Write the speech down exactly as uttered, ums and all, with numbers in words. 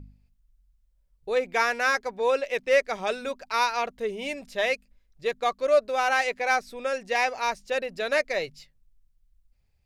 ओहि गानाक बोल एतेक हल्लुक आ अर्थहीन छैक जे ककरो द्वारा एकरा सुनल जायब आश्चर्यजनक अछि।